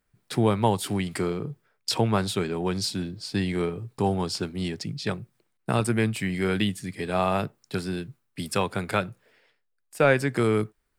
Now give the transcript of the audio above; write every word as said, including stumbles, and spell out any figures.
突然冒出一个充满水的温室，是一个多么神秘的景象。那这边举一个例子给大家就是比照看看，在这个